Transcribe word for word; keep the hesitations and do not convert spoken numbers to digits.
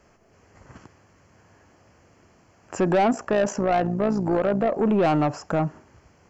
цыганская свадьба с города ульяновска